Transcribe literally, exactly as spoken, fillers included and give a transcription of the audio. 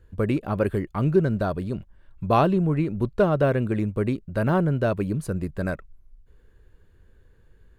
படி அவர்கள் அங்குநந்தாவையும், பாலி மொழி புத்த ஆதாரங்களின்படி தனானந்தாவையும் சந்தித்தனர்.